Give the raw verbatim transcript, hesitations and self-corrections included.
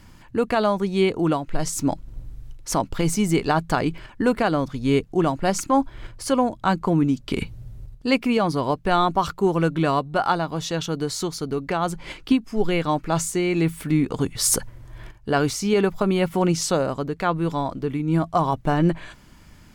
le calendrier ou l'emplacement, sans préciser la taille, le calendrier ou l'emplacement selon un communiqué. Les clients européens parcourent le globe à la recherche de sources de gaz qui pourraient remplacer les flux russes. La Russie est le premier fournisseur de carburant de l'Union européenne,